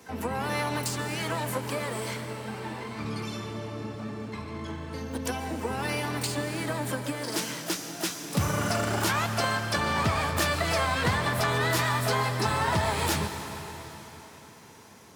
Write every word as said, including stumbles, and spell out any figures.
Brian, make sure you don't forget it. But don't worry, I'll make sure you don't forget it.